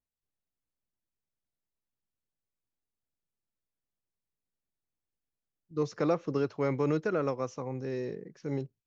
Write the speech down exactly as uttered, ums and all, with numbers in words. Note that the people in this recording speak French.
Dans ce cas-là, il faudrait trouver un bon hôtel alors à Sarandé-Examil.